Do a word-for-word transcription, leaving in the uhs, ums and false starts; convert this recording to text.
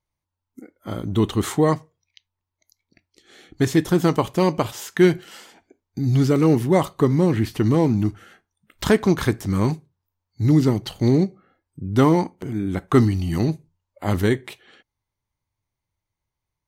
euh, d'autres fois. Mais c'est très important parce que nous allons voir comment, justement, nous, très concrètement, nous entrons dans la communion avec